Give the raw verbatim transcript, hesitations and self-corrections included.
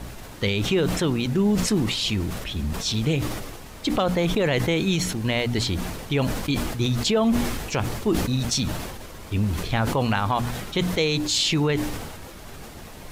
地叶作为女子受聘之礼。这包地叶内底意思呢，就是中一二种绝不依止。因为听讲啦吼，这地树的